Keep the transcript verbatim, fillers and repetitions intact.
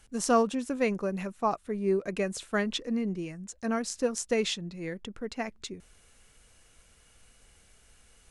The soldiers of England have fought for you against French and Indians and are still stationed here to protect you.